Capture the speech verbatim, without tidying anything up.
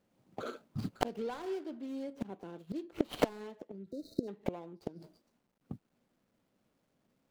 It lijegebiet hat in ryk ferskaat oan bisten en planten.